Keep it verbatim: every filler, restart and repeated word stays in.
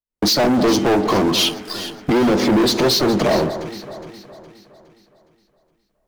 Vessant dos balcons i una finestra central.